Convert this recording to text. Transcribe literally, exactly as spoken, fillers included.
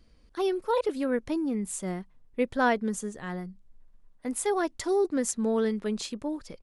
"I am quite of your opinion, sir," replied Missus Allen, "and so I told Miss Morland when she bought it.